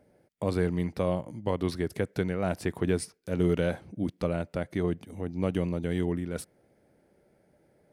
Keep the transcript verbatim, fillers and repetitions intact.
azért, mint a Baldur's Gate kettőnél látszik, hogy ez előre úgy találták ki, hogy, hogy nagyon-nagyon jól illesz.